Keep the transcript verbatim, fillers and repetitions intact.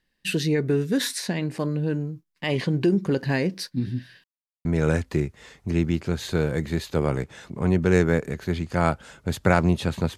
zozeer bewust zijn van hun eigendunkelijkheid. Mm-hmm. Lety, kdy Beatles existovali. Oni byli, ve, jak se říká, ve správný čas na